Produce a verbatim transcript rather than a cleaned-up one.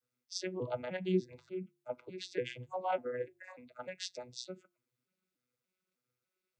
Several amenities include a police station, a library, and an extensive